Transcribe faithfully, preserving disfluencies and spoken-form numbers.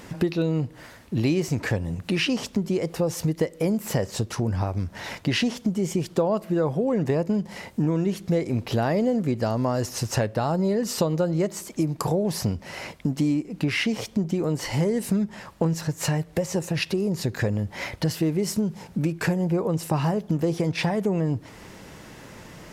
Kapiteln lesen können. Geschichten, die etwas mit der Endzeit zu tun haben. Geschichten, die sich dort wiederholen werden, nun nicht mehr im Kleinen, wie damals zur Zeit Daniels, sondern jetzt im Großen. Die Geschichten, die uns helfen, unsere Zeit besser verstehen zu können. Dass wir wissen, wie können wir uns verhalten, welche Entscheidungen